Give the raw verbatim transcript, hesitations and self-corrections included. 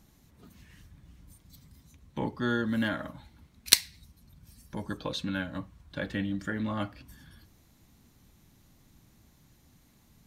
Boker Monero. Boker plus Monero. Titanium frame lock.